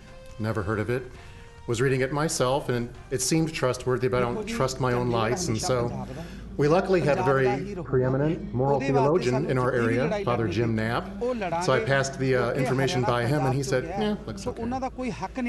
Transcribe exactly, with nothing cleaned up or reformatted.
Never heard of it. Was reading it myself, and it seemed trustworthy, but I don't trust my own lights, and so we luckily have a very preeminent moral theologian in our area, Father Jim Knapp. So I passed the uh, information by him, and he said, yeah, looks okay.